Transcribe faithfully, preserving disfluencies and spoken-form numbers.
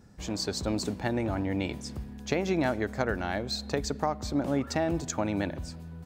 systems depending on your needs. Changing out your cutter knives takes approximately ten to twenty minutes.